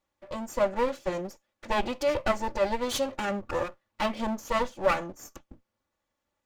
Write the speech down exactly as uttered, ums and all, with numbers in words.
in several films, credited as a television anchor, and himself once.